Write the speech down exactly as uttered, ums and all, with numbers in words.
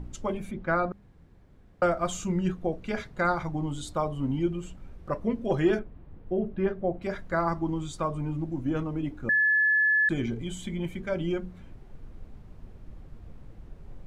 desqualificada para assumir qualquer cargo nos Estados Unidos, para concorrer ou ter qualquer cargo nos Estados Unidos no governo americano. Ou seja, isso significaria